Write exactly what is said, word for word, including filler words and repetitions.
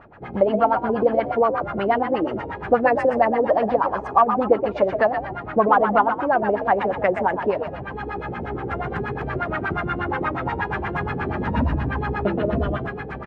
Menginformasi Media Network menyadari Profesor Mahmoud Ayyaz और दीगर की शिरकत मुबारकबाद की और मेरे ख्वाहिश का इजहार किया।